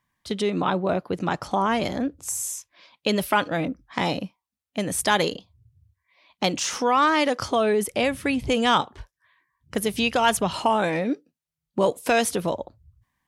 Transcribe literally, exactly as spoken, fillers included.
to do my work with my clients in the front room, hey, in the study, and try to close everything up. Because if you guys were home, well, first of all,